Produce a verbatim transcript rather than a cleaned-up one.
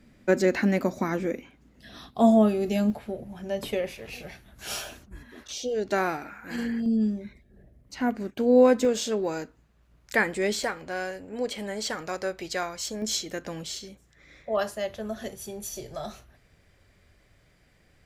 呃，这个它那个花蕊。哦，有点苦，那确实是。是的，哎，嗯，差不多就是我感觉想的，目前能想到的比较新奇的东西。哇塞，真的很新奇呢。